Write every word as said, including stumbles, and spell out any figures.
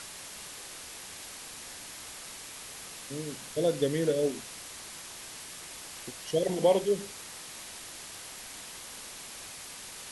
مم. بلد جميلة أوي. شرم برضو.